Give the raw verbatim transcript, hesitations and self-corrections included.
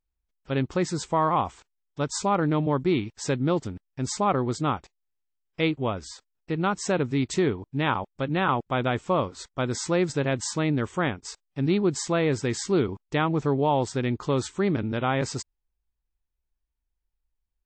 But in places far off, let slaughter no more be, said Milton, and slaughter was not. eight Was it not said of thee too, now, but now, by thy foes, by the slaves that had slain their France, and thee would slay as they slew, down with her walls that enclose freemen that I assist.